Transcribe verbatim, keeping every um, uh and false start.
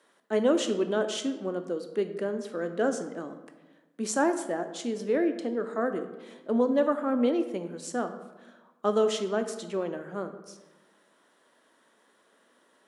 I know she would not shoot one of those big guns for a dozen elk. Besides that, she is very tender-hearted and will never harm anything herself, although she likes to join our hunts."